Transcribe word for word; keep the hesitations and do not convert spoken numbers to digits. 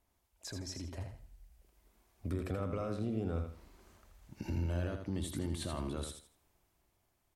Co myslíte? Pěkná bláznivina. Nerad myslím sám zas.